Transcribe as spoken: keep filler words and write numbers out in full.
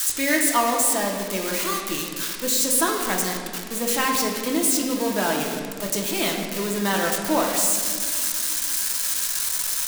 Spirits all said that they were happy, which to some present was a fact of inestimable value, but to him it was a matter of course.